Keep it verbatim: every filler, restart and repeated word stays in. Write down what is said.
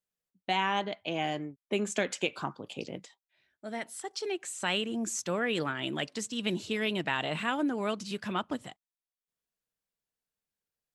bad and things start to get complicated. Well, that's such an exciting storyline. Like just even hearing about it. How in the world did you come up with it?